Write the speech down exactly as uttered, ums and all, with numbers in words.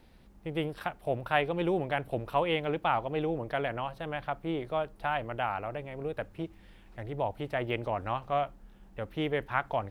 จริงๆผมใครก็ไม่รู้เหมือนกันผมเขาเองกันหรือเปล่าก็ไม่รู้เหมือนกันแหละเนาะใช่ไหมครับพี่ก็ใช่มาด่าเราได้ไงไม่รู้แต่พี่อย่างที่บอกพี่ใจเย็นก่อนเนาะก็เดี๋ยวพี่ไปพักก่อน